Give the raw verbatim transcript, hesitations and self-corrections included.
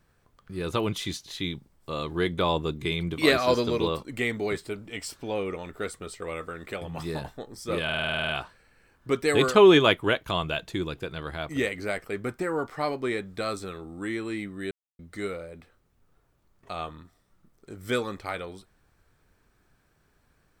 Yeah, is that when she she uh, rigged all the game devices? Yeah, all the to little blow? Game Boys to explode on Christmas or whatever and kill them all. Yeah, so, yeah. But there they were, totally like retconned that too, like that never happened. Yeah, exactly. But there were probably a dozen really, really good um, villain titles.